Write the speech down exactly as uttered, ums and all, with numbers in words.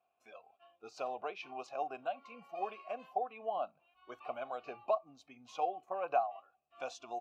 The celebration was held in nineteen forty and forty-one, with commemorative buttons being sold for a dollar. Festival